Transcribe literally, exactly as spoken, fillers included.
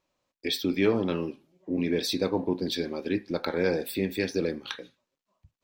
Estudió en la Universidad Complutense de Madrid la carrera de Ciencias de la Imagen.